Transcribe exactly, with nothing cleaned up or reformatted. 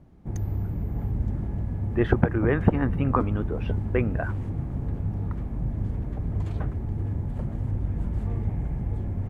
De supervivencia en cinco minutos. Venga.